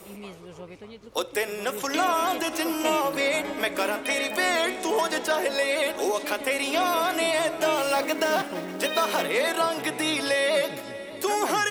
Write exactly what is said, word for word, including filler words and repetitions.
ओ तीन फुलां दे जिन्ना वेट मैं करा तेरी वेट तू हो जा चाहे लेट ओ अखां तेरियां ने ऐदां लगदा जिद्दां हरे रंग दी लेक तू हर